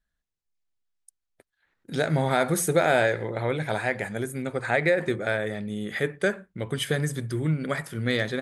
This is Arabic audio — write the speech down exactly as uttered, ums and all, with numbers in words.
لا ما هو بص بقى، هقول لك على حاجه، احنا لازم ناخد حاجه تبقى يعني حته ما يكونش فيها نسبه دهون واحد في المية، عشان